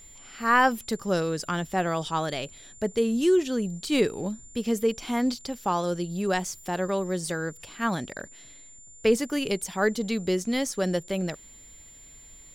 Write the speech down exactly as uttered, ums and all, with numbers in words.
have to close on a federal holiday, but they usually do because they tend to follow the U S Federal Reserve calendar. Basically, it's hard to do business when the thing that